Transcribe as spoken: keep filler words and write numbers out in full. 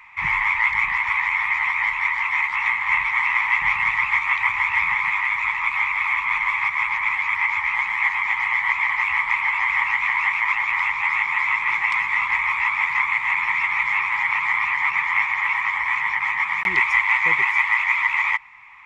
FedEx.